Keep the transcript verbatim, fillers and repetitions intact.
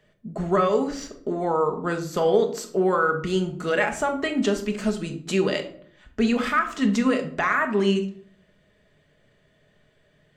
growth or results or being good at something just because we do it. But you have to do it badly